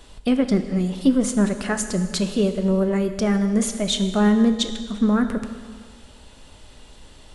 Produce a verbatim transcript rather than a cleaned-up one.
Evidently he was not accustomed to hear the law laid down in this fashion by a midget of my proportion.